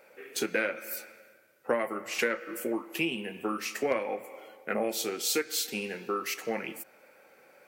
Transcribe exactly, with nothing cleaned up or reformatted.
to death. Proverbs chapter fourteen and verse twelve, and also sixteen and verse twenty.